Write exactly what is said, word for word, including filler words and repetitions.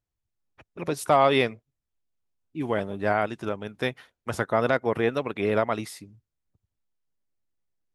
Pero pues estaba bien. Y bueno, ya literalmente me sacaban de la corriendo porque era malísimo.